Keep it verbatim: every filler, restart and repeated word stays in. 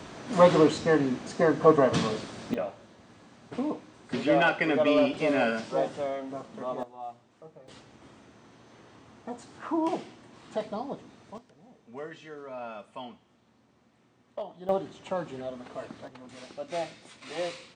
regular scared scared co-driver mode. Yeah. Cool. Because you're not going to be in a... Right turn, blah, blah, blah. Okay. That's cool technology. Where's your uh, phone? Oh, you know what? It's charging out of the cart. I can go get it. But then,